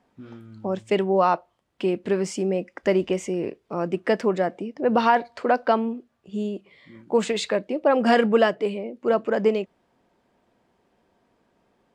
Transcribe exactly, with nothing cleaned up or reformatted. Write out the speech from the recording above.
और फिर वो आपके प्राइवेसी में एक तरीके से दिक्कत हो जाती है। तो मैं बाहर थोड़ा कम ही कोशिश करती हूँ, पर हम घर बुलाते हैं पूरा पूरा दिन एक